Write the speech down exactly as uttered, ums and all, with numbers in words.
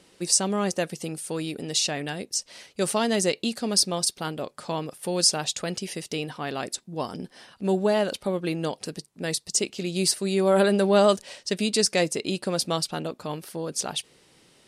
We've summarised everything for you in the show notes. You'll find those at ecommercemasterplan.com forward slash 2015 highlights one. I'm aware that's probably not the most particularly useful U R L in the world, so if you just go to ecommercemasterplan.com forward slash